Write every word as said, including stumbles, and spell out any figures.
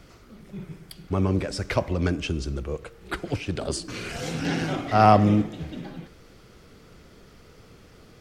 My mum gets a couple of mentions in the book. Of course she does. Um,